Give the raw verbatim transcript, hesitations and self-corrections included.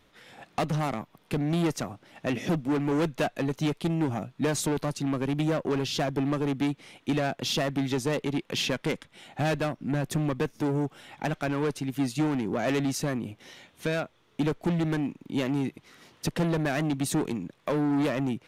أظهر كمية الحب والمودة التي يكنها لا السلطات المغربية ولا الشعب المغربي إلى الشعب الجزائري الشقيق. هذا ما تم بثه على قنوات تلفزيوني وعلى لسانه. فإلى كل من يعني تكلم عني بسوء أو يعني